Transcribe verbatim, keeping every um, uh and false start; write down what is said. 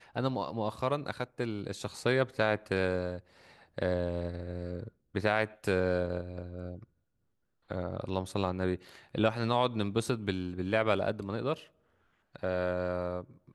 انا مؤ- مؤخرا اخدت ال- الشخصيه بتاعت آه، آه، بتاعت آه، آه، اللهم صل على النبي، اللي هو احنا نقعد ننبسط بال- باللعبه على قد ما نقدر. آه،